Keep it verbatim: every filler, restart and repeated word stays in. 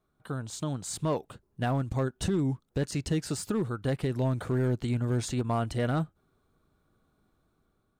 and Snow and Smoke. Now in part two, Betsy takes us through her decade-long career at the University of Montana,